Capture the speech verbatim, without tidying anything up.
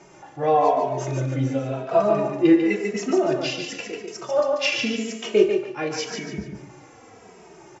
wrong, it's in the freezer. Cause it, it, it, it's not a cheesecake, it's called cheesecake ice cream.